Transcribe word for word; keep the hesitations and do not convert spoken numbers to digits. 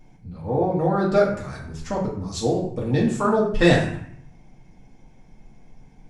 No, nor a duck guide with trumpet muzzle, but an infernal pin.